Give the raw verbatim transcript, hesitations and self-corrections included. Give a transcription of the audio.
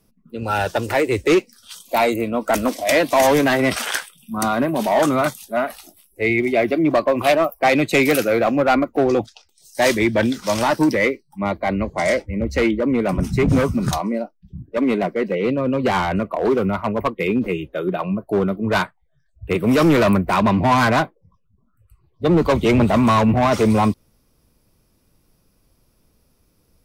Nhưng mà Tâm thấy thì tiếc, cây thì nó cành nó khỏe to như này nè, mà nếu mà bỏ nữa đó thì bây giờ giống như bà con thấy đó, cây nó suy cái là tự động nó ra mắt cua luôn. Cây bị bệnh còn lá thúi rễ mà cành nó khỏe thì nó suy, giống như là mình xiết nước mình thọm vậy đó, giống như là cái rễ nó nó già nó cỗi rồi nó không có phát triển thì tự động mắt cua nó cũng ra. Thì cũng giống như là mình tạo mầm hoa đó, giống như câu chuyện mình tạo mầm hoa thì mình làm